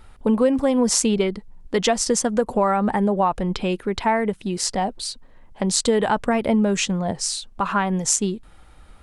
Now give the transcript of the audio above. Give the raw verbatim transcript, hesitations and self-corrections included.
When Gwynplaine was seated, the Justice of the Quorum and the Wapentake retired a few steps and stood upright and motionless behind the seat.